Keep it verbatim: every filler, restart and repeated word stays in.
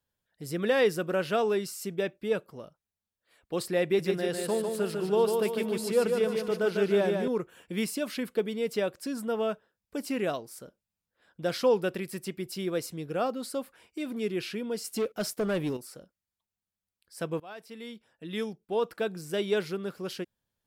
Земля изображала из себя пекло. Послеобеденное солнце жгло с таким усердием, что даже Реамюр, висевший в кабинете акцизного, потерялся. Дошел до тридцати пяти и восьми градусов и в нерешимости остановился. С обывателей лил пот, как с заезженных лошадей.